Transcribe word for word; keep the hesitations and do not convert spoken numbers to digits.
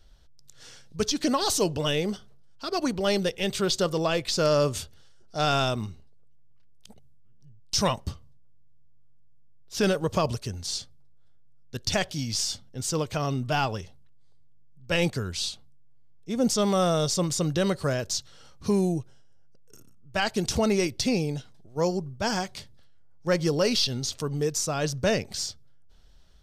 But you can also blame, how about we blame the interest of the likes of um, Trump, Senate Republicans, the techies in Silicon Valley, bankers, even some uh, some some Democrats who back in twenty eighteen rolled back regulations for mid-sized banks.